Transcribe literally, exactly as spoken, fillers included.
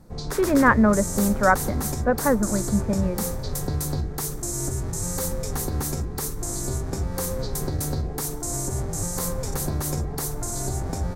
She did not notice the interruption, but presently continued.